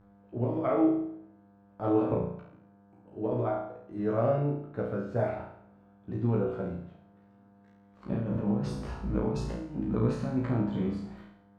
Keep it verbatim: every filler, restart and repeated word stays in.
وضعوا الغرب وضع إيران كفزاعة لدول الخليج. Yeah, but the West, the Western, the Western countries